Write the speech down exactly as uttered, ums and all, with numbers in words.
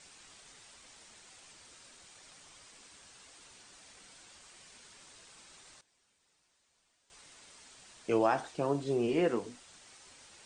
Eu acho que é um dinheiro